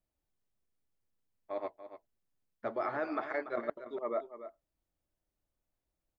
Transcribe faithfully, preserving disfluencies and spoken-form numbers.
اه اه. طب اهم حاجه جربتوها بقى؟